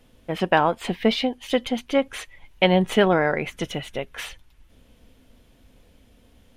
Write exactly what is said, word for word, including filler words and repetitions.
is about sufficient statistics and ancillary statistics.